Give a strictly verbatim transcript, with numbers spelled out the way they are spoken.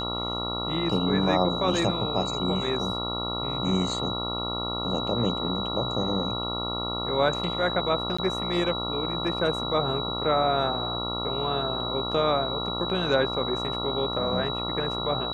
Isso, Tem foi isso aí que eu uma falei vista pro no, no começo. Pacífico. Uhum. Isso, exatamente, muito bacana, velho. Eu acho que a gente vai acabar ficando com esse Meira Flores e deixar esse barranco pra, pra uma outra, outra oportunidade, talvez. Se a gente for voltar lá, a gente fica nesse barranco.